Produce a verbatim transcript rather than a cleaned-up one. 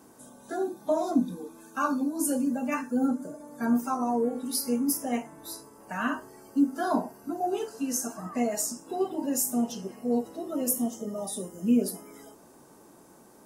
tampando a luz ali da garganta, para não falar outros termos técnicos, tá? Então, no momento que isso acontece, todo o restante do corpo, todo o restante do nosso organismo